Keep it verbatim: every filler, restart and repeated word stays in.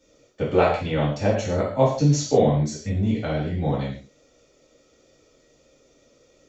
The black neon tetra often spawns in the early morning.